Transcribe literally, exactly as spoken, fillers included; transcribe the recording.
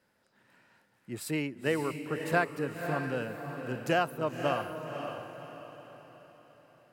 You see, they were protected from the, the death of the